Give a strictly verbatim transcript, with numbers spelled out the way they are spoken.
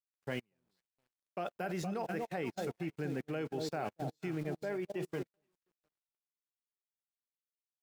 But that is not the case for people in the global south, consuming a very different